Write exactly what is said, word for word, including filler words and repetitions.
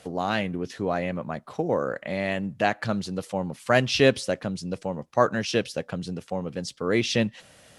aligned with who I am at my core. And that comes in the form of friendships, that comes in the form of partnerships, that comes in the form of inspiration.